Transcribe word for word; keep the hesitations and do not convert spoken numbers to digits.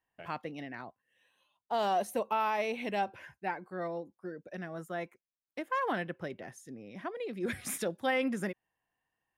okay. popping in and out. Uh, so I hit up that girl group and I was like, if I wanted to play Destiny, how many of you are still playing? Does anyone